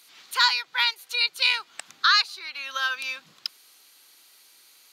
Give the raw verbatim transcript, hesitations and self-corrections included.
Tell your friends too, too. I sure do love you.